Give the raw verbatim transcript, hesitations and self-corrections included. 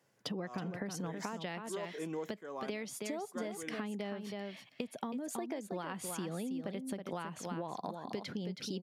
to work um, on personal, personal projects, projects. In North but, Carolina. But there's still there's this kind of, kind of, it's almost it's like almost a glass, like a glass ceiling, ceiling, but it's a, but glass, it's a glass wall, wall between, between